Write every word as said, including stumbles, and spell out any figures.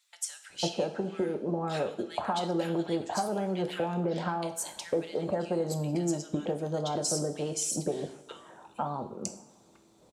and to appreciate more how the language is, how the language is formed and how it's interpreted and used, because there's a lot of religious based um,